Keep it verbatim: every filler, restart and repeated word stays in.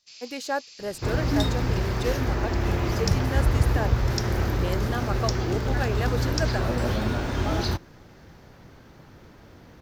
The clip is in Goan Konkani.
कांय देशांत रेस्टॉरंटांच्या मेनूचेर म्हाका टिव्हीचे जिनस दिसतात तेन्ना म्हाका ओकूंक आयिल्ल्याभशेन जाता.